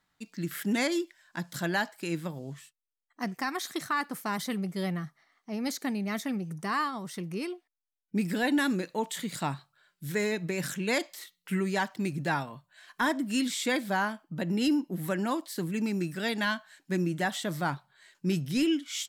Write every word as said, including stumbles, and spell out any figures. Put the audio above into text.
לפני התחלת כאב הראש. עד כמה שכיחה התופעה של מיגרנה? האם יש כאן עניין של מגדר או של גיל? מיגרנה מאוד שכיחה, ובהחלט תלוית מגדר. עד גיל שבע, בנים ובנות סובלים ממיגרנה במידה שווה. מגיל